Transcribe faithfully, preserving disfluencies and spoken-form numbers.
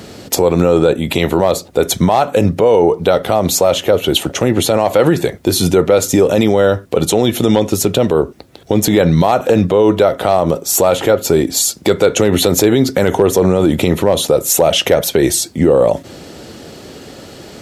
to let them know that you came from us. That's mottandbeau.com slash capspace for twenty percent off everything. This is their best deal anywhere, but it's only for the month of September. Once again, mottandbeau.com slash capspace. Get that twenty percent savings, and of course, let them know that you came from us. So that's slash capspace U R L.